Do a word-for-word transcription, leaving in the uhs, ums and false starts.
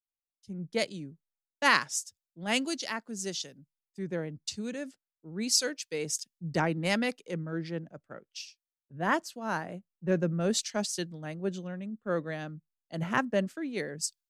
can get you fast language acquisition through their intuitive, research-based, dynamic immersion approach. That's why they're the most trusted language learning program and have been for years